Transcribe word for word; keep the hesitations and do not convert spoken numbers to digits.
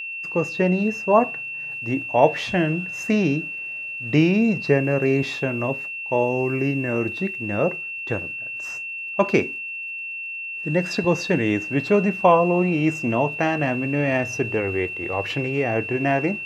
The question is what? The option C, degeneration of cholinergic nerve terminals. Okay. The next question is, which of the following is not an amino acid derivative? Option A, adrenaline.